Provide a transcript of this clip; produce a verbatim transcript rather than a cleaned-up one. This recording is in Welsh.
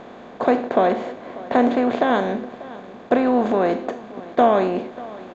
coedpoeth, penrhyw llan, briwfwyd, doi.